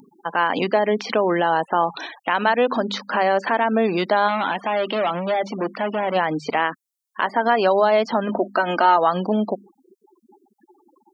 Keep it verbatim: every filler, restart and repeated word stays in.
아가 유다를 치러 올라와서 라마를 건축하여 사람을 유다 왕 아사에게 왕래하지 못하게 하려 한지라. 아사가 여호와의 전 곡간과 왕궁 곡